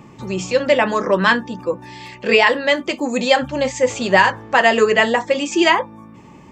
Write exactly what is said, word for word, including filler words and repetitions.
tu visión del amor romántico, realmente cubrían tu necesidad para lograr la felicidad?